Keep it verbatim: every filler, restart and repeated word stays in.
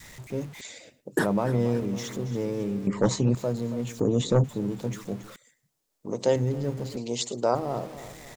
Porque eu trabalhei, estudei, e consegui fazer minhas coisas tranquilo. Então, tipo, muitas vezes eu conseguia estudar.